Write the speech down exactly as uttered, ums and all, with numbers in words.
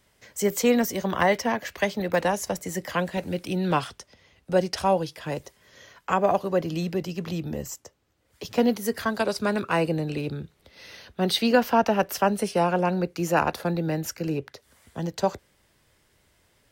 Sie erzählen aus ihrem Alltag, sprechen über das, was diese Krankheit mit ihnen macht, über die Traurigkeit, aber auch über die Liebe, die geblieben ist. Ich kenne diese Krankheit aus meinem eigenen Leben. Mein Schwiegervater hat zwanzig Jahre lang mit dieser Art von Demenz gelebt. Meine Tochter